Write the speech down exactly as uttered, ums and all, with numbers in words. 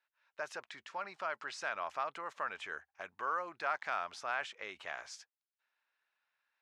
That's up to twenty-five percent off outdoor furniture at burrow.com slash ACAST.